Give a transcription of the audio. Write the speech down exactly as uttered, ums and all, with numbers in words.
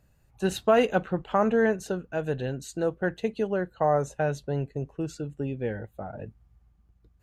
Despite a preponderance of evidence, no particular cause has been conclusively verified.